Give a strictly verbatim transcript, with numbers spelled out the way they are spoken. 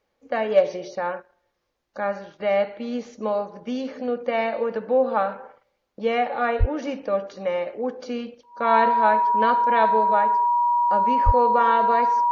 Ježíša. Každé písmo vdýchnuté od Boha je aj užitočné učiť, karhať, napravovať a vychovávať